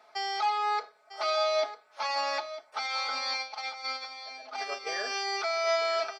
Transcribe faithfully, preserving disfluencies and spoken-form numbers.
I'm gonna go here.